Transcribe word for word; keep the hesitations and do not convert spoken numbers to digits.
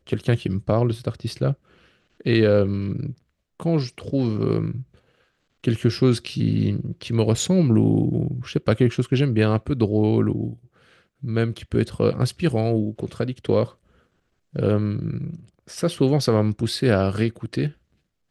quelqu'un qui me parle de cet artiste-là. Et euh, quand je trouve euh, quelque chose qui, qui me ressemble, ou je sais pas, quelque chose que j'aime bien, un peu drôle, ou même qui peut être euh, inspirant ou contradictoire, euh, ça souvent ça va me pousser à réécouter.